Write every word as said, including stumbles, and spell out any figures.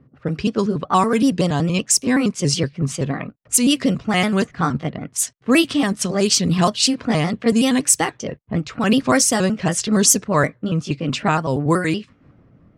from people who've already been on the experiences you're considering, so you can plan with confidence. Free cancellation helps you plan for the unexpected, and twenty-four seven customer support means you can travel worry